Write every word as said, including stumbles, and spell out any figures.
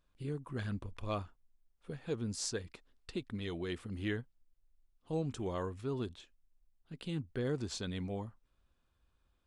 "Dear Grandpapa, for heaven's sake, take me away from here, home to our village. I can't bear this any more."